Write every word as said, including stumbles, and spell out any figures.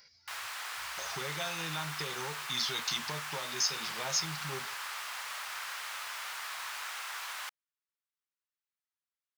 Juega de delantero y su equipo actual es el Racing Club